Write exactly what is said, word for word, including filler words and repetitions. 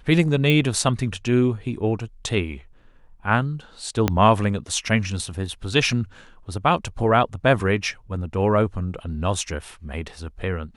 Feeling the need of something to do, he ordered tea, and, still marvelling at the strangeness of his position, was about to pour out the beverage when the door opened and Nozdrev made his appearance.